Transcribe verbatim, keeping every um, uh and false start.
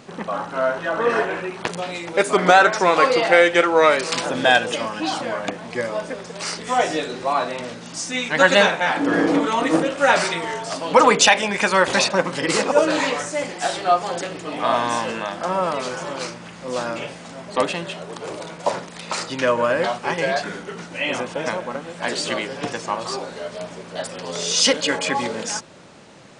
It's the Matatronics, okay? Get it right. It's the Matatronics, right. Go. You probably did a lot of damage. See, look at that hat. It would only fit rabbit ears. What are we checking because we're officially on video? Um, oh, that's not allowed. Slow change? You know what? I hate you. Is it face up, whatever? I just tribute this house. Shit, your tribute miss.